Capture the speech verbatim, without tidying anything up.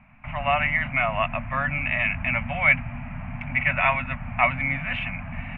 For a lot of years now, a burden and, and a void, because I was a I was a musician.